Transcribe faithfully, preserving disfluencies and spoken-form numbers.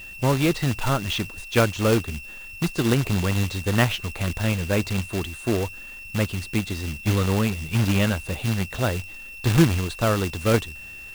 While yet in partnership with Judge Logan, Mister Lincoln went into the national campaign of eighteen forty-four, making speeches in Illinois and Indiana for Henry Clay, to whom he was thoroughly devoted.